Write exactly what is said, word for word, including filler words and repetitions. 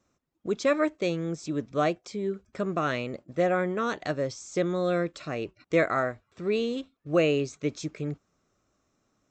Whichever things you would like to combine that are not of a similar type, there are three ways that you can